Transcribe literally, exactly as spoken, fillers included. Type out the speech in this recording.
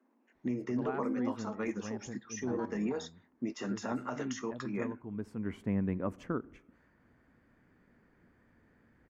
Nintendo permet el servei de substitució de bateries mitjançant atenció al client.